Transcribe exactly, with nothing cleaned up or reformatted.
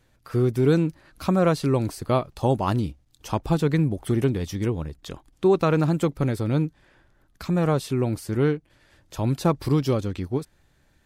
그들은 카메라 실렁스가 더 많이 좌파적인 목소리를 내주기를 원했죠. 또 다른 한쪽 편에서는 카메라 실렁스를 점차 부르주아적이고